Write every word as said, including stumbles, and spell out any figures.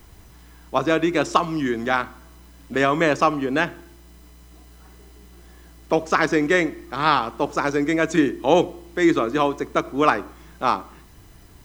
或者有啲嘅心願㗎。你有咩心願呢？讀晒聖經啊，讀晒聖經一次，好，非常之好，值得鼓勵啊！